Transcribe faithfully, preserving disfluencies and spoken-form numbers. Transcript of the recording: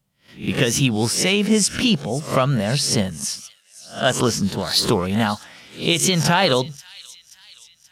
because he will save his people from their sins. Let's listen to our story now. It's entitled,